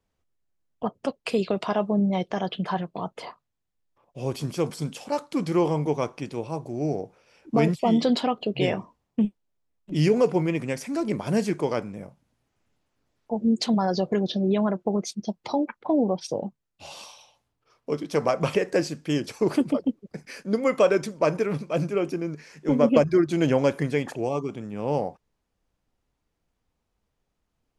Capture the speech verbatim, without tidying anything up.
어떻게 이걸 바라보느냐에 따라 좀 다를 것 같아요. 어, 진짜 무슨 철학도 들어간 것 같기도 하고, 마- 왠지, 완전 네. 철학적이에요. 음, 이 영화 보면 그냥 생각이 많아질 것 같네요. 엄청 많아져. 그리고 저는 이 영화를 보고 진짜 펑펑 울었어요. 어, 제가 말, 말했다시피 조금 막 눈물 받아 만들어 만들어지는 마- 만들어주는 영화 굉장히 좋아하거든요.